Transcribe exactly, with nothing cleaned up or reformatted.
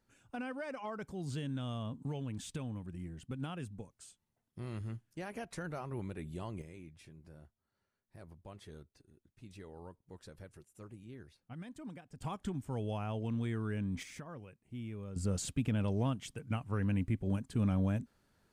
And I read articles in uh, Rolling Stone over the years, but not his books. Mm-hmm. Yeah, I got turned on to him at a young age and uh, have a bunch of t- P J O'Rourke books I've had for thirty years. I met him and got to talk to him for a while when we were in Charlotte. He was uh, speaking at a lunch that not very many people went to, and I went.